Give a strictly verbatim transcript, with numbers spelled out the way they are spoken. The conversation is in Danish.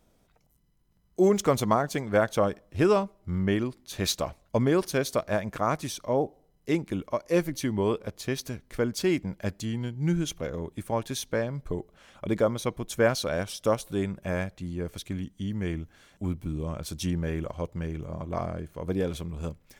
Ugens content marketing værktøj hedder Mailtester. Og Mailtester er en gratis og enkel og effektiv måde at teste kvaliteten af dine nyhedsbreve i forhold til spam på. Og det gør man så på tværs af størstedelen af de forskellige e-mail udbydere, altså Gmail og Hotmail og Live og hvad de alle sammen nu hedder.